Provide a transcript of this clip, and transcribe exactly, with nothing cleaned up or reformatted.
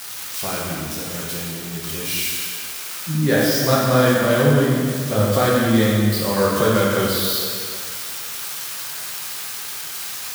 five E, is that right, Jamie? Yes, my, my, my only uh, five E games are playback hosts